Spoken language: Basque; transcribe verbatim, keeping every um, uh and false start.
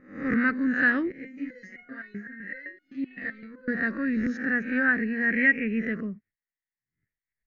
Formakuntza hau ezinbestekoa izan zen kimika liburuetako ilustrazio argigarriak egiteko.